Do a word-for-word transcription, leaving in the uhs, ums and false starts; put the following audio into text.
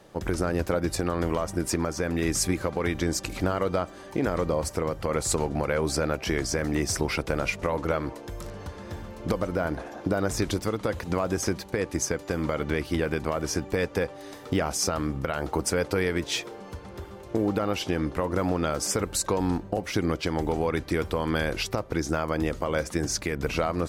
Priznanje tradicionalnim vlasnicima zemlje iz svih aboriđinskih naroda i naroda ostrva Toresovog Moreuza, na čijoj zemlji slušate naš program. Dobar dan, danas je četvrtak, dvadeset peti septembar dve hiljade dvadeset pete. Ja sam Branko Cvetojević. U današnjem programu na srpskom opširno ćemo govoriti o tome šta priznavanje palestinske državnosti